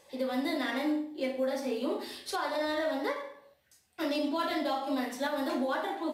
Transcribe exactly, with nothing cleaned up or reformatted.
இது வந்து நனைய கூட செய்யும். ஸோ அதனால வந்து அந்த இம்பார்ட்டன்ட் டாக்குமெண்ட்ஸ்லாம் வந்து வாட்டர் ப்ரூஃப்